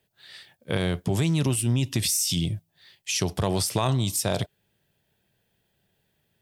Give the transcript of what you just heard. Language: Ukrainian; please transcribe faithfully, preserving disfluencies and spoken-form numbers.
Повинні розуміти всі, що в православній церкві